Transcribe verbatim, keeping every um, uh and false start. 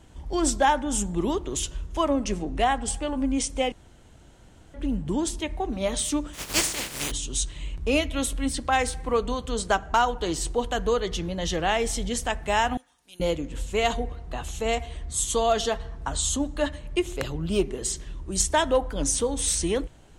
Os dados brutos foram divulgados pelo Ministério da Indústria, Comércio e Serviços. Entre os principais produtos da pauta exportadora de Minas Gerais se destacaram minério de ferro, café, soja, açúcar e ferro-ligas. O estado alcançou cento